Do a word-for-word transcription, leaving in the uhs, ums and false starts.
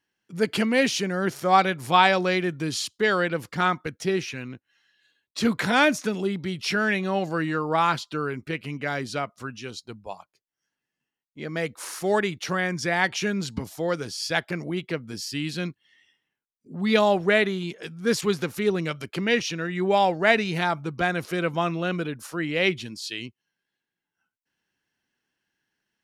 The commissioner thought it violated the spirit of competition to constantly be churning over your roster and picking guys up for just a buck. You make forty transactions before the second week of the season. We already, this was the feeling of the commissioner, you already have the benefit of unlimited free agency.